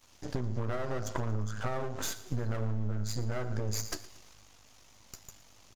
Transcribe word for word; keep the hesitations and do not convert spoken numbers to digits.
Temporadas con los Hawks de la Universidad de St.